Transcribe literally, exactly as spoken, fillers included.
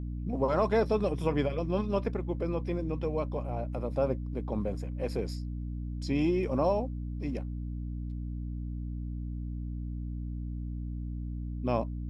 Bueno, que esto no, olvídalo, no, no te preocupes, no, tienes, no te voy a, co- a- a tratar de, de convencer. Ese es sí o no y ya. No.